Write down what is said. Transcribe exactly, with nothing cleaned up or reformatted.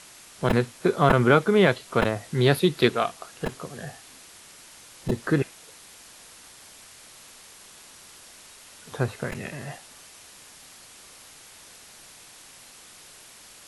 まあ、ネット、あの、ブラックミラー結構ね、見やすいっていうか、結構ね、ゆっくり、確かにね。